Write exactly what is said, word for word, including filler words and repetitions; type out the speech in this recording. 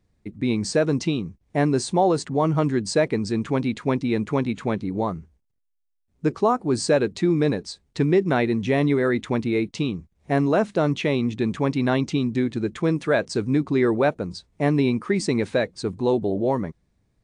it being seventeen, and the smallest one hundred seconds in twenty twenty and twenty twenty-one. The clock was set at two minutes to midnight in January twenty eighteen and left unchanged in twenty nineteen due to the twin threats of nuclear weapons and the increasing effects of global warming.